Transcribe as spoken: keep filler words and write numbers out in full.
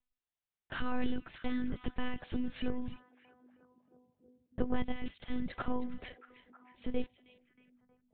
Car looks down at the bags on the floor. The weather has turned cold, so they